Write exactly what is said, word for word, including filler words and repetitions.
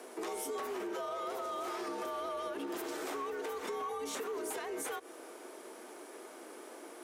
Uzun dağlar, kurdu koşu sen